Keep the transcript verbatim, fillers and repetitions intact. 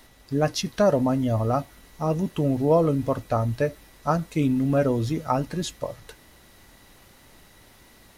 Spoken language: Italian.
La città romagnola ha avuto un ruolo importante anche in numerosi altri sport.